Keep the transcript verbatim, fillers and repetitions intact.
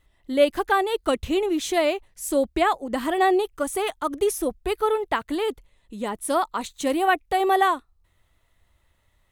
लेखकाने कठीण विषय सोप्या उदाहरणांनी कसे अगदी सोप्पे करून टाकलेत याचं आश्चर्य वाटतंय मला.